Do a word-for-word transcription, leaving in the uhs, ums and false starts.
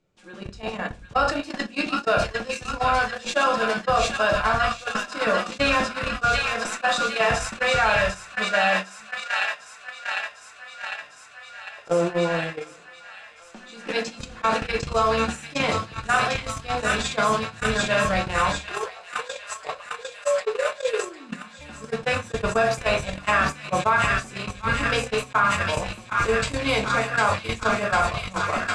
It's really tan. Welcome to the beauty book. This is more of a show than a book, but I like books too. Today on Beauty Book, we have a special guest, great artist, Yvette. Oh boy. She's going to teach you how to get glowing skin. Not like the skin that is shown in your bed right now. With thanks to the website and apps, Lobocracy, you can make this possible. So tune in, check her out, please don't give up.